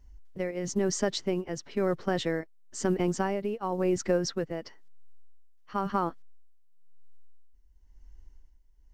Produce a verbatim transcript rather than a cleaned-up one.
There is no such thing as pure pleasure, some anxiety always goes with it. Ha ha.